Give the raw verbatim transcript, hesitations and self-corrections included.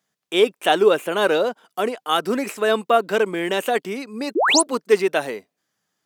एक चालू असणारं आणि आधुनिक स्वयंपाकघर मिळण्यासाठी मी खूप उत्तेजित आहे.